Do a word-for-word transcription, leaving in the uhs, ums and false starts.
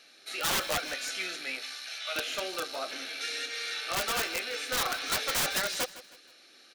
The R button, excuse me. Or the shoulder button. Oh no, maybe it's not. I forgot there's something.